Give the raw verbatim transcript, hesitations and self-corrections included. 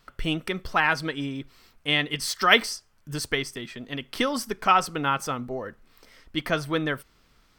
pink and plasma-y, and it strikes the space station, and it kills the cosmonauts on board. Because when they're